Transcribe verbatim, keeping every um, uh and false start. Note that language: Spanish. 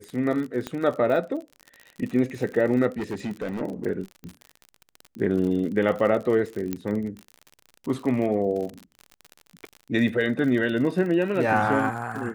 es, una, es un aparato y tienes que sacar una piececita, ¿no? Del, del, del aparato este, y son pues como de diferentes niveles. No sé, me llama la ya. atención.